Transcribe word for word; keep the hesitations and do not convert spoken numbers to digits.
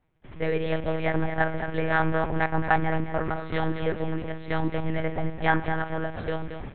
Debería el gobierno estar desplegando una campaña de información y de comunicación que genere confianza en la población